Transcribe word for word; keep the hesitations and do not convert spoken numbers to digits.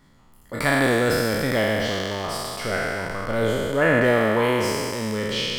I kind of listened, I think I actually lost track, but I was writing down ways in which